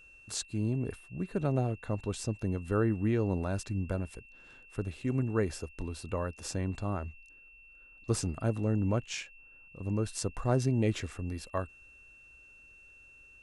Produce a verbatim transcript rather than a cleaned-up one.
scheme if we could now accomplish something of very real and lasting benefit for the human race of Pellucidar at the same time. Listen, I've learned much of a most surprising nature from these arc